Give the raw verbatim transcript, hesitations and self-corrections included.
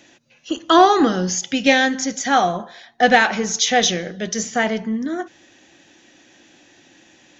He almost began to tell about his treasure, but decided not